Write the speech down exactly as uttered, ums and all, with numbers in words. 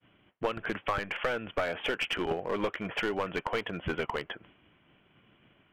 One could find friends by a search tool or looking through one's acquaintance's acquaintance.